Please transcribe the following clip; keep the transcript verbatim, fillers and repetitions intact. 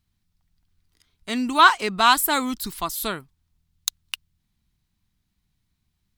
Ndua ebaasa retu fa sor.